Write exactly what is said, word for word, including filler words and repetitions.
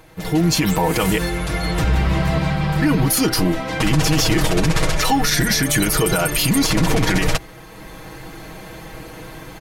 通信保障链。任务自主、灵机协同、超实时决策的平行控制链。